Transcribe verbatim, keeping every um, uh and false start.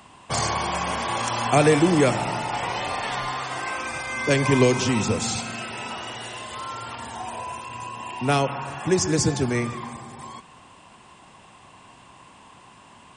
Hallelujah. Thank you, Lord Jesus. Now, please listen to me.